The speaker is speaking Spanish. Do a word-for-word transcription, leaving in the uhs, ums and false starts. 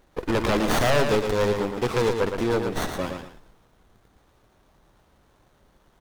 localizado dentro del complejo deportivo municipal.